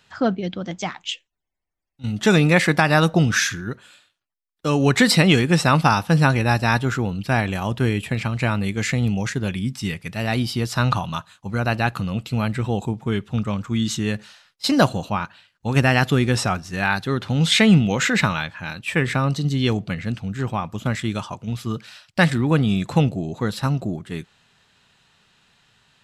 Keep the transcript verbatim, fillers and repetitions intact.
特别多的价值。嗯，这个应该是大家的共识。呃，我之前有一个想法分享给大家，就是我们在聊对券商这样的一个生意模式的理解，给大家一些参考嘛。我不知道大家可能听完之后会不会碰撞出一些新的火花。我给大家做一个小结啊，就是从生意模式上来看，券商经纪业务本身同质化不算是一个好公司，但是如果你控股或者参股这个